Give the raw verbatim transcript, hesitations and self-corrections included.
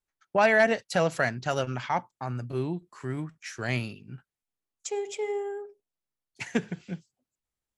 While you're at it, tell a friend. Tell them to hop on the Boo Crew train. Choo choo.